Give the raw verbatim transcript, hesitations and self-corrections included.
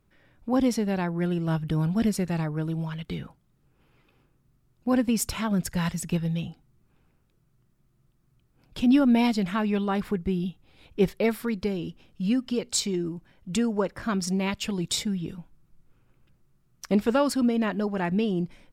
What is it that I really love doing? What is it that I really want to do? What are these talents God has given me? Can you imagine how your life would be if every day you get to do what comes naturally to you? And for those who may not know what I mean,